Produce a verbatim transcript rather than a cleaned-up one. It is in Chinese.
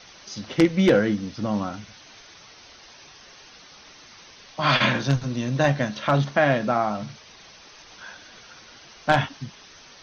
几 K B 而已，你知道吗？哎，这个年代感差距太大了。哎。